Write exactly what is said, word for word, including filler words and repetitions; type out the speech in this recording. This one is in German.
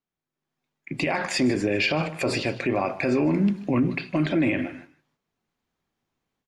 Die Aktiengesellschaft versichert Privatpersonen und Unternehmen.